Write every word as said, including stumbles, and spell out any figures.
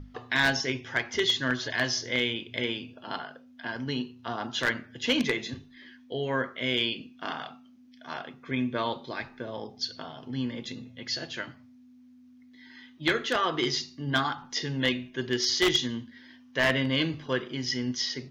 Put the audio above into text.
as a practitioner, as a a, uh, a lean, uh, I'm sorry, a change agent, or a uh, uh, green belt, black belt, uh, lean agent, et cetera. Your job is not to make the decision that an input is insignificant.